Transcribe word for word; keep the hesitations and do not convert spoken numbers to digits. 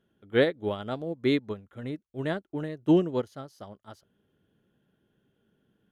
सगळे गुआनामो बे बंदखणींत उण्यांत उणे दोन वर्सां सावन आसात.